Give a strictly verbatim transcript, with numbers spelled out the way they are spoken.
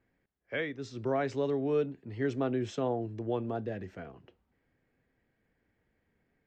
Hey, this is Bryce Leatherwood, and here's my new song, The One My Daddy Found.